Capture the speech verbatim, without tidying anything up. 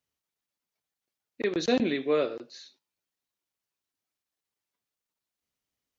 It was only words.